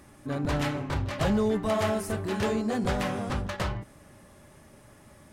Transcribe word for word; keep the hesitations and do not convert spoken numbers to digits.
Nana, ano ba sa galoy nana?